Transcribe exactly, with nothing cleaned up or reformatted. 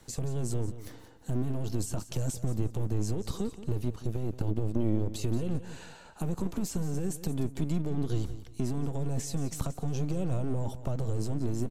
Sur les réseaux, un mélange de sarcasme aux dépens des autres, la vie privée étant devenue optionnelle, avec en plus un zeste de pudibonderie. Ils ont une relation extra-conjugale, alors pas de raison de les